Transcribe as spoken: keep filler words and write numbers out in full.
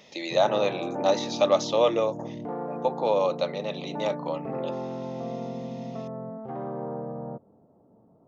actividad, ¿no? Del nadie se salva solo, un poco también en línea con